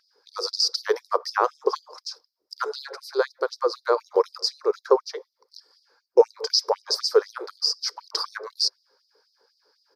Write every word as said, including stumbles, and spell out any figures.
Also das Training mal Planung braucht, Anleitung vielleicht manchmal sogar auch Moderation oder Coaching. Und Sport ist was völlig anderes. Sport treiben ist